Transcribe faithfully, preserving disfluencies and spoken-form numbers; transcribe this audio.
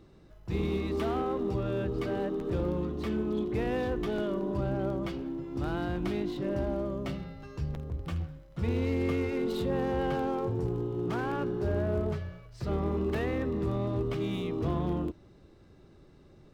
These are words that go together well, my Michelle. Michelle, my belle, Sunday mo keep on.